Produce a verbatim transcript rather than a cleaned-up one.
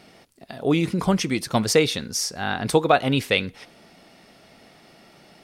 or you can contribute to conversations uh, and talk about anything.